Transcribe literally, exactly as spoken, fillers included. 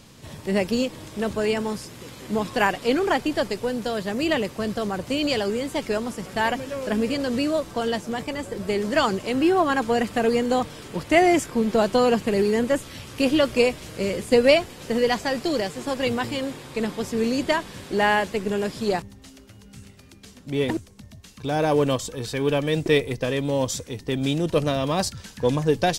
Desde aquí no podíamos mostrar. En un ratito te cuento, Yamila, les cuento, Martín, y a la audiencia que vamos a estar transmitiendo en vivo con las imágenes del dron. En vivo van a poder estar viendo ustedes, junto a todos los televidentes, qué es lo que eh, se ve desde las alturas. Es otra imagen que nos posibilita la tecnología. Bien. Clara, bueno, seguramente estaremos este, minutos nada más con más detalles.